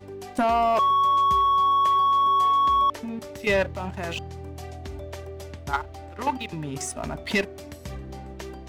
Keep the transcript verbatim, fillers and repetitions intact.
To... Pierdolę. Na drugim miejscu, a na pierwszym